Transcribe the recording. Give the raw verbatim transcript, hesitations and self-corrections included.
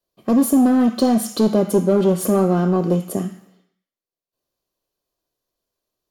aby som mala čas čítať si Božie slovo a modliť sa.